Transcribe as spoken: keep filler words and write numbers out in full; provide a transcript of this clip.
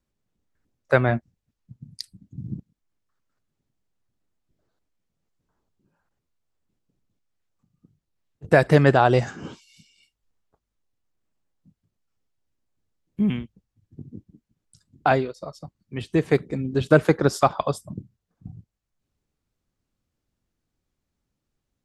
تمام. تعتمد عليها. مم. ايوه صح صح، مش دي فك مش ده الفكر الصح اصلا.